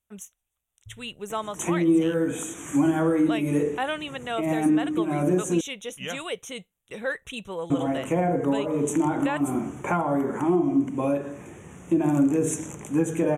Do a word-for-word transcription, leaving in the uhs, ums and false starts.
tweet was almost ten years, whenever you like, need it. I don't even know if and, there's a medical you know, reason, but we should just yeah. do it to hurt people a little right bit. Category. Like, it's not going to power your home, but you know this this could